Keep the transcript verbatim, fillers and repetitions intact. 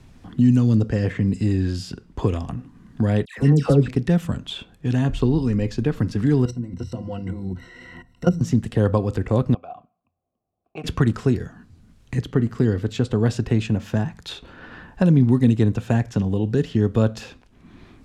You know when the passion is put on, right? And it does make a difference. It absolutely makes a difference. If you're listening to someone who doesn't seem to care about what they're talking about, it's pretty clear. It's pretty clear if it's just a recitation of facts. And I mean, we're going to get into facts in a little bit here, but